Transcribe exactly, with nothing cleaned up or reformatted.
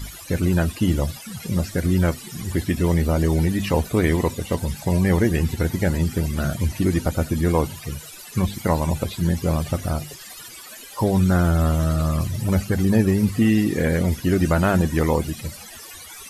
sterlina al chilo. Una sterlina in questi giorni vale uno virgola diciotto euro, perciò con, con un euro e venti praticamente una, un chilo di patate biologiche non si trovano facilmente da un'altra parte. Con uh, una sterlina e venti eh, un chilo di banane biologiche.